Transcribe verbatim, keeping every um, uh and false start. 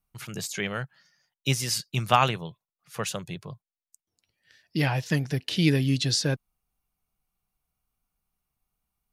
from the streamer is just invaluable for some people. Yeah, I think the key that you just said